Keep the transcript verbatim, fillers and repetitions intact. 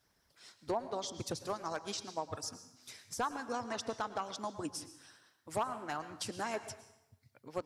Дом должен быть устроен аналогичным образом. Самое главное, что там должно быть. Ванная, он начинает... Вот